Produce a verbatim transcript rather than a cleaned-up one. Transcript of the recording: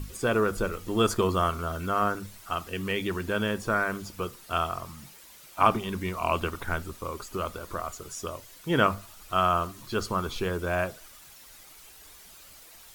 et cetera, et cetera. The list goes on and on and on. Um, it may get redundant at times, but um, I'll be interviewing all different kinds of folks throughout that process. So, you know, um, just wanted to share that.